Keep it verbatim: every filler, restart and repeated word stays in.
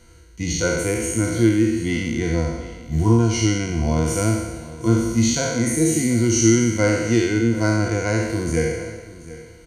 Die Stadt setzt natürlich wegen ihrer wunderschönen Häuser, und die Stadt ist deswegen so schön, weil hier irgendwann mal der Reichtum sehr